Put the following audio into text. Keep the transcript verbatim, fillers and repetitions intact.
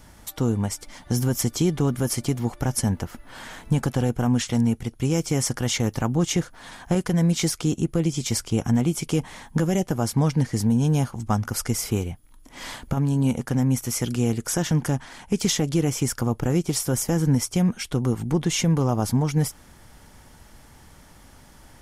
стоимость с двадцати до двадцати двух процентов. Некоторые промышленные предприятия сокращают рабочих, а экономические и политические аналитики говорят о возможных изменениях в банковской сфере. По мнению экономиста Сергея Алексашенко, эти шаги российского правительства связаны с тем, чтобы в будущем была возможность